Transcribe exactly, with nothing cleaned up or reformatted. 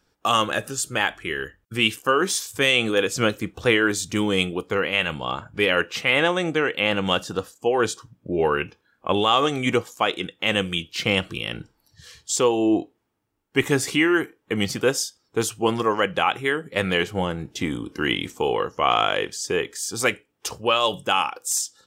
um, at this map here, the first thing that it seems like the player is doing with their anima, they are channeling their anima to the forest ward, allowing you to fight an enemy champion. So, because here, I mean, see this? There's one little red dot here, and there's one, two, three, four, five, six. There's like twelve dots